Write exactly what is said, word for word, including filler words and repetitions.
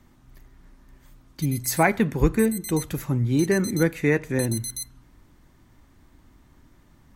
Die zweite Brücke durfte von jedem überquert werden.